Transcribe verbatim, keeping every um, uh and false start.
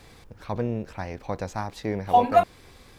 เขาเป็นใครพอจะทราบชื่อไหมครับผม